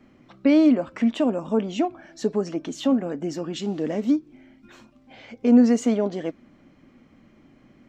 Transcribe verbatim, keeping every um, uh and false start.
pays, leur culture, leur religion, se posent les questions de, des origines de la vie. Et nous essayons d'y répondre.